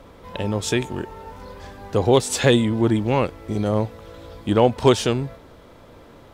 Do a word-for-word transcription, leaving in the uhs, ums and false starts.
Ain't no secret. The horse tell you what he want, you know. You don't push him.